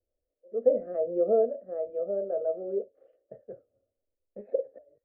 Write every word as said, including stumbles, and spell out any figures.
Tôi thấy hài nhiều hơn, hài nhiều hơn là là vui.